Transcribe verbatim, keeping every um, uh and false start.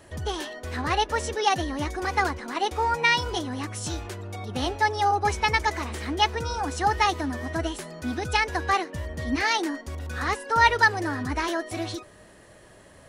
で、タワレコ渋谷で予約またはタワレコオンラインで予約し、イベントに応募した中からさんびゃくにんを招待とのことです。ミブちゃんとパル、ひなあいのファーストアルバムの雨台を釣る日。